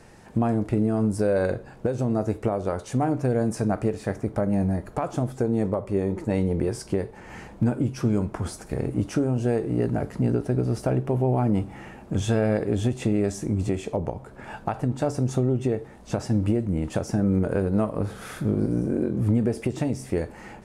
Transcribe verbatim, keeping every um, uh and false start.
mają pieniądze, leżą na tych plażach, trzymają te ręce na piersiach tych panienek, patrzą w te nieba piękne i niebieskie, no i czują pustkę i czują, że jednak nie do tego zostali powołani, że życie jest gdzieś obok. A tymczasem są ludzie czasem biedni, czasem no, w niebezpieczeństwie,